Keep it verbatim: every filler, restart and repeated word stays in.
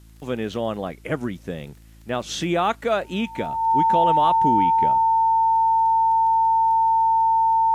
Melvin is on, like, everything. Now, Siaka Ika, we call him Apu Ika.